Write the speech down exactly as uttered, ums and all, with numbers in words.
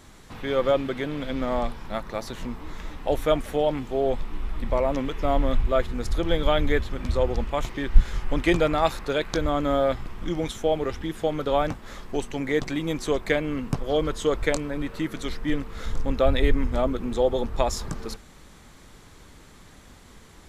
Wir werden beginnen in einer ja, klassischen Aufwärmform, wo die Ball-An- und Mitnahme leicht in das Dribbling reingeht mit einem sauberen Passspiel und gehen danach direkt in eine Übungsform oder Spielform mit rein, wo es darum geht, Linien zu erkennen, Räume zu erkennen, in die Tiefe zu spielen und dann eben ja, mit einem sauberen Pass. Das